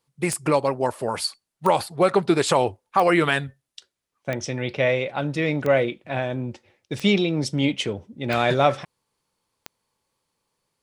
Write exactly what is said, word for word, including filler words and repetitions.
this global workforce. Ross, welcome to the show. How are you, man? Thanks, Enrique. I'm doing great. And the feeling's mutual. You know, I love